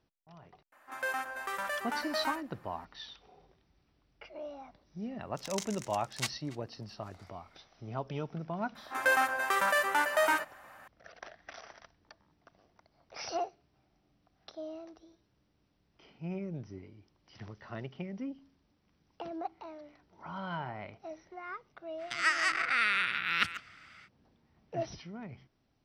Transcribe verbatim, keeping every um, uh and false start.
Right. What's inside the box? Crabs. Yeah, let's open the box and see what's inside the box. Can you help me open the box? Candy. Candy. Do you know what kind of candy? M and M's. Right. It's not green. That's right.